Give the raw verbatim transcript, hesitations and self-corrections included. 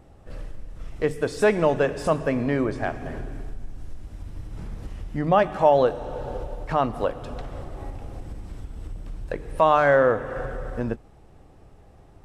It's the signal that something new is happening. You might call it conflict. Like fire in the